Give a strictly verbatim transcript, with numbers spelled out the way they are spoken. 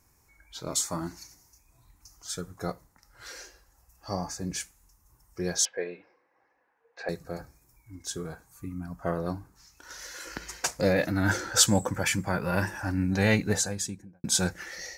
So that's fine. So we've got half inch B S P taper into a female parallel, uh, and a, a small compression pipe there, and they, this A C condenser